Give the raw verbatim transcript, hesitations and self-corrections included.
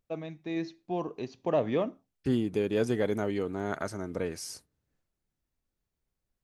Exactamente es por, es por avión. Sí, deberías llegar en avión a, a San Andrés.